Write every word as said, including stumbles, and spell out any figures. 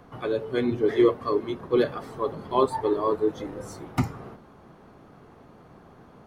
علتهای نژادی و قومی کل افراد خاص به لحاظ جنسی